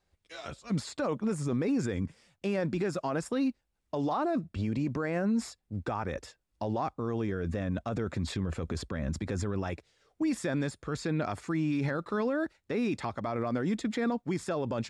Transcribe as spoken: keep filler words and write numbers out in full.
Yes, I'm stoked. This is amazing. And because honestly, a lot of beauty brands got it a lot earlier than other consumer-focused brands, because they were like, we send this person a free hair curler. They talk about it on their YouTube channel. We sell a bunch